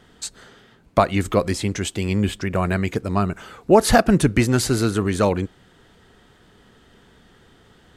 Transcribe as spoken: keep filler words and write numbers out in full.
but you've got this interesting industry dynamic at the moment. What's happened to businesses as a result?